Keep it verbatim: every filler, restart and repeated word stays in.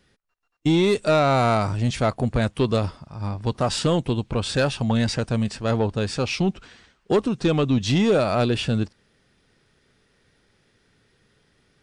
E a, a gente vai acompanhar toda a votação, todo o processo. Amanhã certamente você vai voltar a esse assunto. Outro tema do dia, Alexandre,